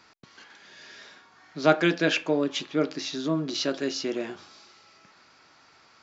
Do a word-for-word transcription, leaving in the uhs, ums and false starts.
закрытая школа четвертый сезон десятая серия